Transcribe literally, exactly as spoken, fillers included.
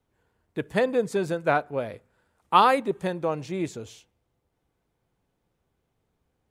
Dependence isn't that way. I depend on Jesus.